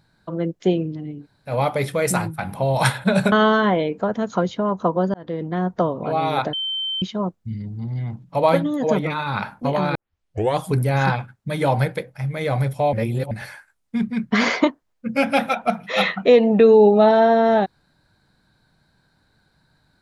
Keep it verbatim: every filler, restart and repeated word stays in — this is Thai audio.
ความเป็นจริงอะไรแต่ว่าไปช่วยสานอืมฝันพ่อ ใช่ก็ถ้าเขาชอบเขาก็จะเดินหน้าต่อ เพราะว่าอะไรอย่างเงี้ยแต่ไม่ชอบอืมเพราะว่าก็น่าจะแบบเพราะว่าย่าเพราะว่าไม่เอา เพราะว่าคุณย่าค่ะ ไม่ยอมให้ไปไม่ยอมให้พ่อได้เรื่อง เอ็นดูมาก